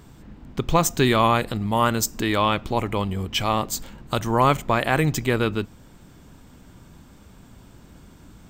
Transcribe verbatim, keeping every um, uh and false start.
The plus di and minus di plotted on your charts are derived by adding together the